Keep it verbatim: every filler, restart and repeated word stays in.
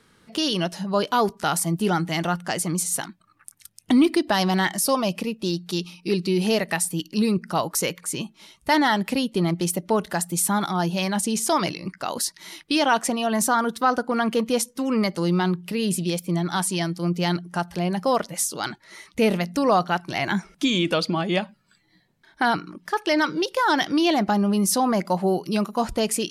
keinot voi auttaa sen tilanteen ratkaisemisessa. Nykypäivänä somekritiikki yltyy herkästi lynkkaukseksi. Tänään Kriittinen piste podcastissa on aiheena siis somelynkkaus. Vieraakseni olen saanut valtakunnan kenties tunnetuimman kriisiviestinnän asiantuntijan Katleena Kortessuon. Tervetuloa Katleena. Kiitos Maija. Katleena, mikä on mielenpainuvin somekohu, jonka kohteeksi